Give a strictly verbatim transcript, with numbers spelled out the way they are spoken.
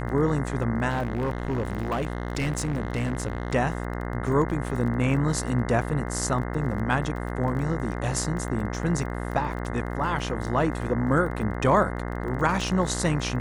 whirling through the mad whirlpool of life, dancing the dance of death, groping for the nameless, indefinite something, the magic formula, the essence, the intrinsic fact, the flash of light through the murk and dark, the rational sanction